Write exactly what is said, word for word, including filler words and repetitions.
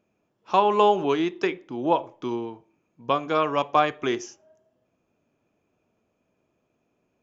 How long will it take to walk to Bunga Rampai Place?